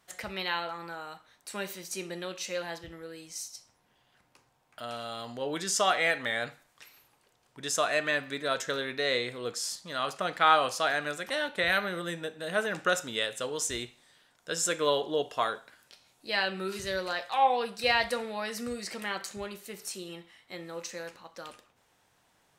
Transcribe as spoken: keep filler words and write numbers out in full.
coming out on uh, twenty fifteen, but no trailer has been released. Um, well, we just saw Ant-Man. We just saw Ant-Man video trailer today. It looks, you know, I was telling Kyle, I saw Ant-Man, I was like, yeah, okay, I haven't really, it hasn't impressed me yet, so we'll see. That's just like a little, little part. Yeah, movies are like, oh, yeah, don't worry, this movie's coming out twenty fifteen, and no trailer popped up.